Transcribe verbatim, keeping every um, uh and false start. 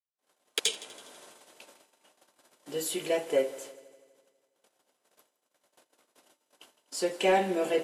dessus de la tête. Ce calme répond